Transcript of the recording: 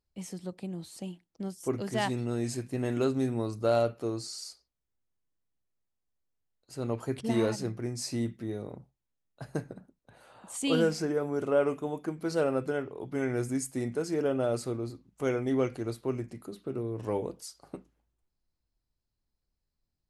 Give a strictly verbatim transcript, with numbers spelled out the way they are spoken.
Eso es lo que no sé. No, s- o Porque sea, si uno dice tienen los mismos datos, son objetivas en claro, principio. O sea, sí, sería muy raro como que empezaran a tener opiniones distintas y de la nada solo fueran igual que los políticos, pero robots.